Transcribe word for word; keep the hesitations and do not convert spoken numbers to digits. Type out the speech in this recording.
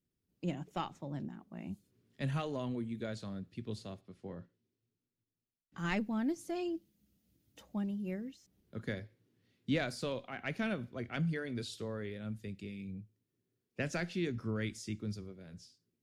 you know, thoughtful in that way. And how long were you guys on PeopleSoft before? I want to say twenty years. Okay. Yeah. So I, I kind of like, I'm hearing this story and I'm thinking that's actually a great sequence of events.